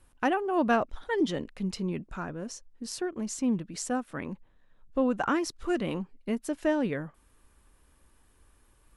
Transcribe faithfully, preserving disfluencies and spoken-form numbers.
"I don't know about pungent," continued Pybus, who certainly seemed to be suffering, "but with ice pudding, it's a failure."